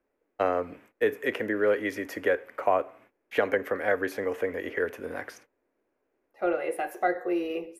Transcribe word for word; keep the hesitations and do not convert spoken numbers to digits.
um, it, it can be really easy to get caught jumping from every single thing that you hear to the next. Totally. It's that sparkly